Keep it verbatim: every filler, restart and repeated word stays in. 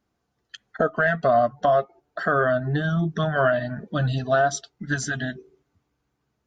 Her grandpa bought her a new boomerang when he last visited.